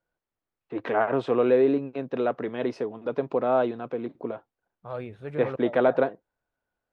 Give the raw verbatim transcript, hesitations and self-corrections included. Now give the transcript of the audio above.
Sí, claro, Solo Leveling entre la primera y segunda temporada hay una película Ay, eso yo que no lo explica la, sabía. tra-